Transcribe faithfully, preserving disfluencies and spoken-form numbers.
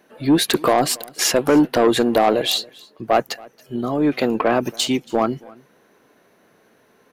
used to cost several thousand dollars, but now you can grab a cheap one